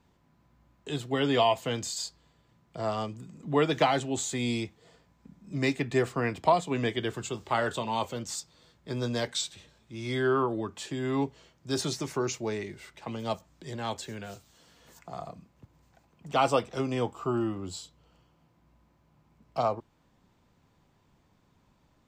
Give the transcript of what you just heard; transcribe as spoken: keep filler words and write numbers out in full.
is where the offense, um, where the guys will see make a difference, possibly make a difference for the Pirates on offense in the next year or two. This is the first wave coming up in Altoona. Um, guys like O'Neal Cruz, uh,